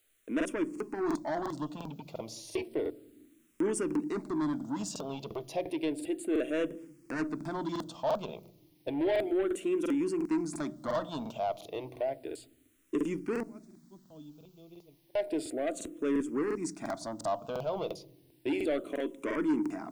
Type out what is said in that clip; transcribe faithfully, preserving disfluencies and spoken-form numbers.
And that's why football is always looking to become safer. Rules have been implemented recently to protect against hits to the head, like the penalty of targeting. And more and more teams are using things like guardian caps in practice. If you've been watching football, you may notice in practice lots of players wear these caps on top of their helmets. These are called guardian caps.